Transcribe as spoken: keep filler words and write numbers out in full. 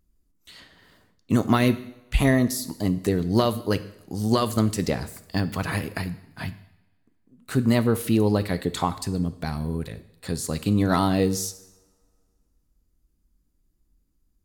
You know, my parents and their love, like love them to death, uh, but I, I, I could never feel like I could talk to them about it. Cause like in your eyes,